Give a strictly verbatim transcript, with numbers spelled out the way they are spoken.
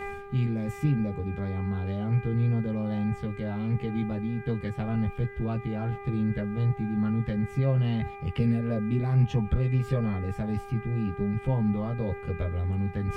il sindaco di Praia Mare, Antonino De Lorenzo, che ha anche ribadito che saranno effettuati altri interventi di manutenzione e che nel bilancio previsionale sarà istituito un fondo ad hoc per la manutenzione